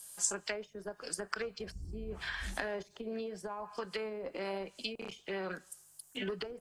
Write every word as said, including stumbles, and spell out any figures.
про те, що закриті всі шкільні заходи і людей